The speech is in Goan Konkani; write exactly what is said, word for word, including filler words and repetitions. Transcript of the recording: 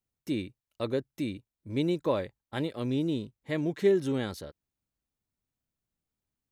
हत्ती, अगत्ती, मिनिकॉय आनी अमिनी हे मुखेल जुंवे आसात.